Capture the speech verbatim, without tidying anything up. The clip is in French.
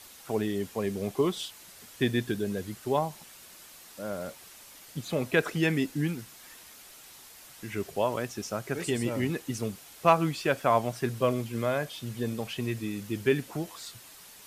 pour les, pour les Broncos. T D te donne la victoire. Euh, ils sont en quatrième et une. Je crois, ouais, c'est ça. Quatrième oui, c'est et ça. une. Ils n'ont pas réussi à faire avancer le ballon du match. Ils viennent d'enchaîner des, des belles courses.